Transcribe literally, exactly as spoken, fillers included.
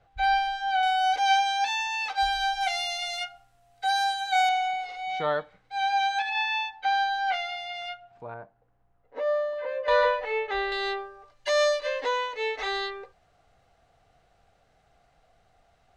Sharp, flat,